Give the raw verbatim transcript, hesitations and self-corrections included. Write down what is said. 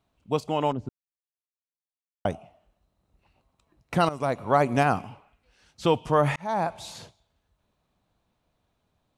what's going on in society. Kind of like right now. So perhaps